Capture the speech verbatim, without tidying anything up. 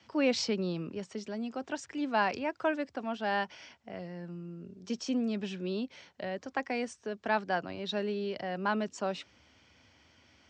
opiekujesz się nim, jesteś dla niego troskliwa i jakkolwiek to może um, dziecinnie brzmi, to taka jest prawda. No, jeżeli mamy coś,